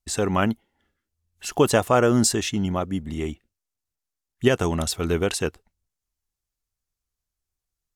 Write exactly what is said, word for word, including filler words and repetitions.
sărmani, scoți afară însă și inima Bibliei. Iată un astfel de verset.